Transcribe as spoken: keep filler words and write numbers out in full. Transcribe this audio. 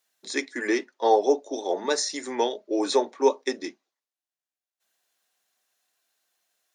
éculées en recourant massivement aux emplois aidés.